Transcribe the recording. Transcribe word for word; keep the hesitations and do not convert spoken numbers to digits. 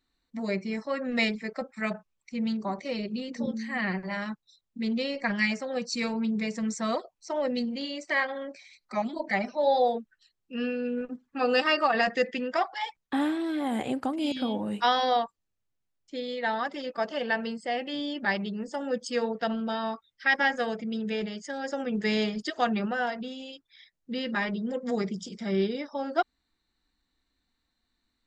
buổi thì hơi mệt với cập rập, thì mình có thể đi Ừ. thong thả là mình đi cả ngày xong rồi chiều mình về sớm sớm, xong rồi mình đi sang có một cái hồ, ừm, mọi người hay gọi là tuyệt tình cốc ấy. À, em có nghe thì rồi. ờ thì đó thì có thể là mình sẽ đi Bái Đính xong rồi chiều tầm uh, hai ba giờ thì mình về đấy chơi xong mình về, chứ còn nếu mà đi đi Bái Đính một buổi thì chị thấy hơi gấp.